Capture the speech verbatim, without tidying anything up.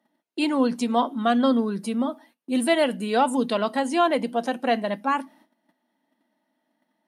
In ultimo, ma non ultimo, il venerdì ho avuto l'occasione di poter prendere parte